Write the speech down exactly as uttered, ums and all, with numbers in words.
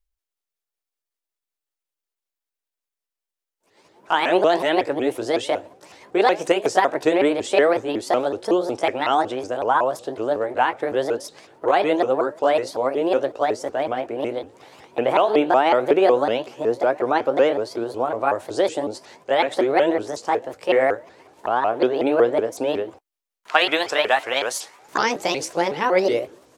Hi, I'm Glenn Hemick of New Physician. We'd like to take this opportunity to share with you some of the tools and technologies that allow us to deliver doctor visits right into the workplace or any other place that they might be needed. And to help me by our video link is Doctor Michael Davis, who is one of our physicians that actually renders this type of care uh, really anywhere that it's needed. How are you doing today, Doctor Davis? Fine, thanks, Glenn. How are you?